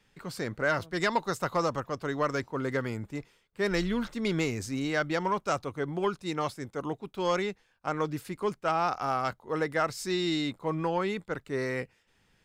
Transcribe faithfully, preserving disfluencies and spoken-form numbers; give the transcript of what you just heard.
Dico sempre, ah, spieghiamo questa cosa per quanto riguarda i collegamenti, che negli ultimi mesi abbiamo notato che molti nostri interlocutori hanno difficoltà a collegarsi con noi perché